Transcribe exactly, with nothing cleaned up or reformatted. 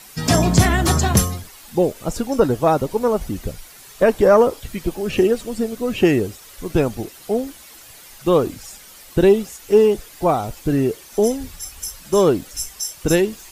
Bom, a segunda levada, como ela fica? É aquela que fica colcheias com semicolcheias. No tempo um, dois, três e quatro. um, dois, três